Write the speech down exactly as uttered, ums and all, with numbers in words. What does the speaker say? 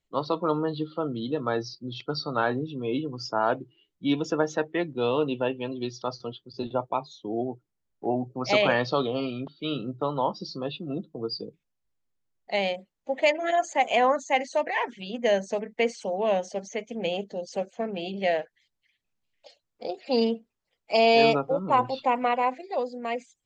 não só problemas de família, mas dos personagens mesmo, sabe? E aí você vai se apegando e vai vendo, às vezes, situações que você já passou, ou que você É, conhece alguém, enfim. Então, nossa, isso mexe muito com você. é. Porque não é uma série, é uma série sobre a vida, sobre pessoas, sobre sentimentos, sobre família. Enfim, é, o papo Exatamente. tá maravilhoso, mas